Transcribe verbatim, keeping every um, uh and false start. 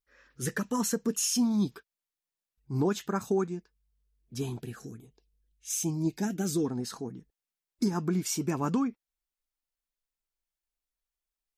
закопался под синик. Ночь проходит, день приходит, с синика дозорный сходит и, облив себя водой,